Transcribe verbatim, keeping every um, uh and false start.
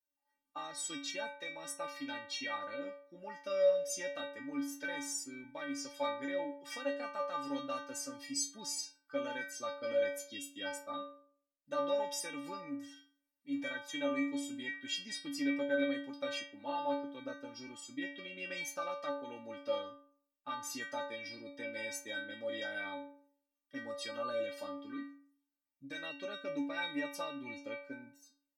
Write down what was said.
a asociat tema asta financiară cu multă anxietate, mult stres, banii să fac greu, fără ca tata vreodată să-mi fi spus călăreț la călăreț chestia asta, dar doar observând interacțiunea lui cu subiectul și discuțiile pe care le mai purta și cu mama câteodată în jurul subiectului, mie mi-a instalat acolo multă anxietate în jurul temei astea, în memoria aia emoțională a elefantului, de natură că după aia în viața adultă, când